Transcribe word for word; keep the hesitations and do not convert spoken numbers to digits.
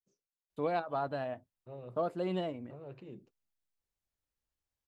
وقع بعدها يعني. اه. هو تلاقيه نايم يعني. اه اكيد.